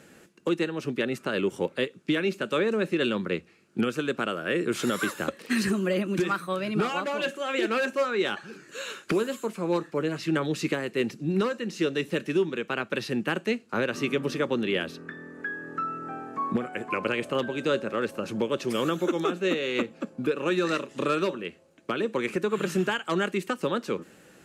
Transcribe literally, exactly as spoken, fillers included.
Hoy tenemos un pianista de lujo. Eh, pianista, todavía no voy a decir el nombre. No es el de Parada, ¿eh? Es una pista. Es hombre, mucho más joven y más no, guapo. No, no hables todavía, no hables todavía. ¿Puedes, por favor, poner así una música de tensión, no de tensión, de incertidumbre, para presentarte? A ver, así, ¿qué música pondrías? Bueno, lo que pasa es que está un poquito de terror, estás un poco chunga. Una un poco más de, de rollo de redoble, ¿vale? Porque es que tengo que presentar a un artistazo, macho.